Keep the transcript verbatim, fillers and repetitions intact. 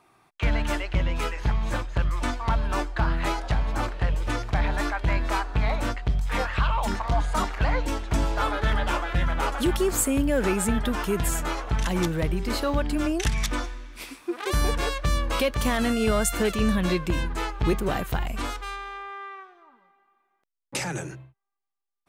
You keep saying you're raising two kids. Are you ready to show what you mean? Get Canon E O S thirteen hundred D with Wi-Fi. Canon.